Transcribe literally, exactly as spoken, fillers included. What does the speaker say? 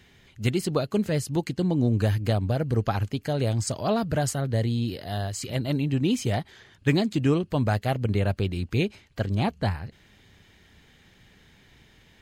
Jadi sebuah akun Facebook itu mengunggah gambar berupa artikel yang seolah berasal dari uh, C N N Indonesia dengan judul pembakar bendera P D I P. Ternyata